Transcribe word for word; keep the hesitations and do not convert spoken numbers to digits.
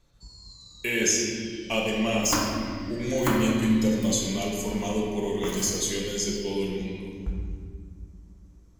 Es, además, un movimiento internacional formado por organizaciones de todo el mundo.